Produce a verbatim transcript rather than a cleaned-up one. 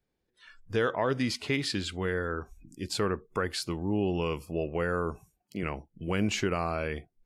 there are these cases where it sort of breaks the rule of, well, where, you know, when should I